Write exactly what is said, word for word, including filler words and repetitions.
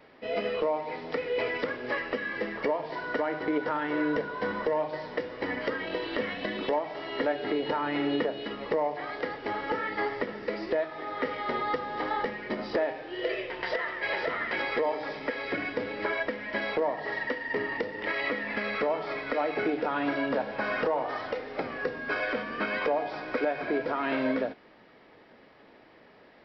Cross, cross, right behind, cross, cross, left behind, cross, step, step, cross, cross, cross, right behind, cross, cross, left behind.